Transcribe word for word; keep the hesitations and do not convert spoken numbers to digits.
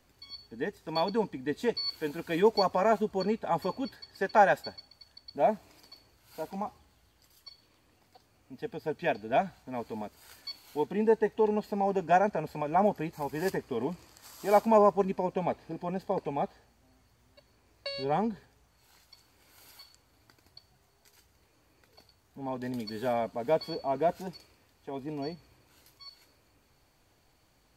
Vedeți? Să mă aude un pic. De ce? Pentru că eu cu aparatul pornit am făcut setarea asta. Da? Și acum începe să-l piardă, da? În automat. Oprim detectorul, nu o să mă audă garanta, nu o să mă... L-am oprit, am oprit detectorul. El acum va porni pe automat. Îl pornesc pe automat. Rang. Nu mă aude nimic. Deja agață, agață. Ce auzim noi?